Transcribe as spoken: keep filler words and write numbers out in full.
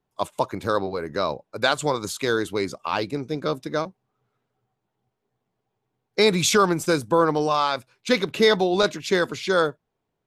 a fucking terrible way to go. That's one of the scariest ways I can think of to go. Andy Sherman says, burn him alive. Jacob Campbell, electric chair for sure.